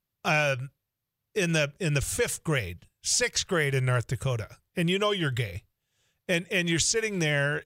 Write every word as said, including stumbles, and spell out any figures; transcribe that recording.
um, in the in the fifth grade, sixth grade in North Dakota, and you know you're gay, and and you're sitting there